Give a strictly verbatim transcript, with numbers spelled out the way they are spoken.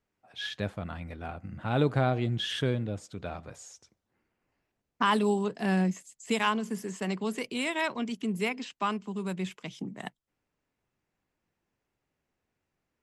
Stefan eingeladen. Hallo Karin, schön, dass du da bist. Hallo äh, Seranus, es ist eine große Ehre und ich bin sehr gespannt, worüber wir sprechen werden.